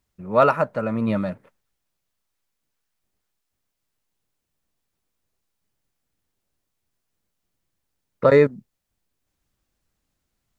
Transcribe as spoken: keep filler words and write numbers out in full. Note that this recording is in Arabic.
ولا حتى لامين يامال. طيب.